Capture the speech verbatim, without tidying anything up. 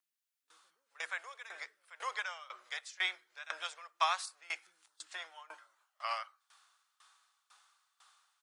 But if I do get a, if I do get a get stream, then I'm just going to pass the stream on uh,